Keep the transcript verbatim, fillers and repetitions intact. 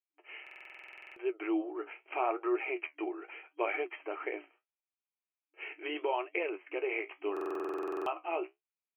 Bror, farbror Hector var högsta chef. Vi barn älskade Hector. Han alltid